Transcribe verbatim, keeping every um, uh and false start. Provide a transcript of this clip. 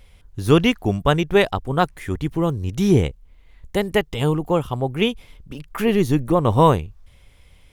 যদি কোম্পানীটোৱে আপোনাক ক্ষতিপূৰণ নিদিয়ে তেন্তে তেওঁলোকৰ সামগ্ৰী বিক্ৰীৰ যোগ্য নহয়